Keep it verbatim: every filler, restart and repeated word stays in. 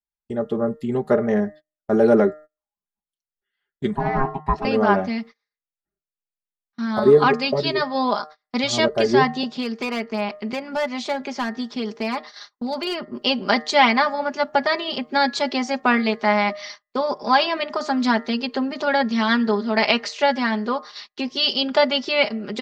लेकिन अब तो मैम तीनों करने हैं अलग अलग, जिनको आने सही वाला बात है। है। और हाँ, ये और और देखिए ये ना वो हाँ ऋषभ के बताइए। साथ ये खेलते रहते हैं, दिन भर ऋषभ के साथ ही खेलते हैं। वो भी एक बच्चा है ना, वो मतलब पता नहीं इतना अच्छा कैसे पढ़ लेता है। तो वही हम इनको समझाते हैं कि तुम भी थोड़ा ध्यान दो, थोड़ा एक्स्ट्रा ध्यान दो, क्योंकि इनका देखिए जो